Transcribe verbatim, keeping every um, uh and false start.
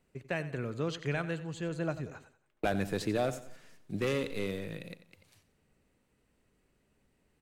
Está entre los dos grandes museos de la ciudad. La necesidad de... Eh,